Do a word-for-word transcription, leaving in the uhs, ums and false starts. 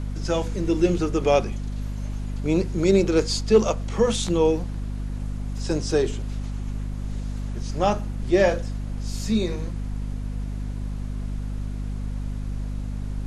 itself in the limbs of the body, mean, meaning that it's still a personal sensation. It's not yet seen